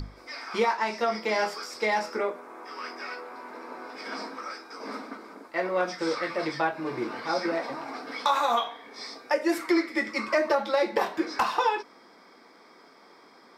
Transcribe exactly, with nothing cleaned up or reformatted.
Here I come, Chaos Scarecrow. L one to enter the Batmobile. How do I? Ah! I just clicked it. It entered like that. Ah!